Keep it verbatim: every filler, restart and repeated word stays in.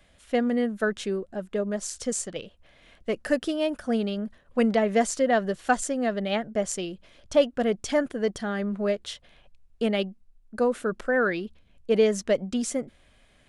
feminine virtue of domesticity, that cooking and cleaning, when divested of the fussing of an Aunt Bessie, take but a tenth of the time which, in a Gopher Prairie, it is but decent